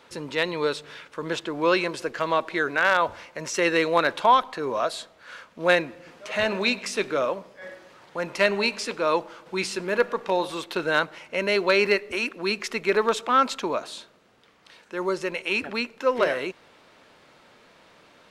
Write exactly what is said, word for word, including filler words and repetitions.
disingenuous for Mister Williams to come up here now and say they want to talk to us when ten weeks ago, when ten weeks ago we submitted proposals to them and they waited eight weeks to get a response to us. There was an eight-week delay.